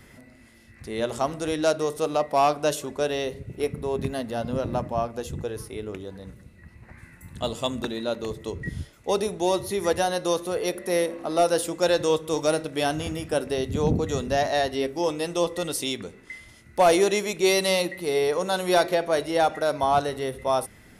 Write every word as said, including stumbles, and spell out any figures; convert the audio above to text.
तो अलहमदुलिल्लाह दोस्तों अल्लाह पाक दा शुक्र है, एक दो दिन जानवर अल्लाह पाक दा शुक्र है सेल हो जाते हैं अलहमदुलिल्लाह दोस्तों। ओदी बहुत सी वजह ने दोस्तों, एक तो अल्लाह का शुक्र है दोस्तों गलत बयानी नहीं करते, जो कुछ होंदा है जे अगों होंदे ने दोस्तों नसीब। भाई होरी भी गए ने कि उन्होंने भी आख्या भाई जी अपना माल है जे पास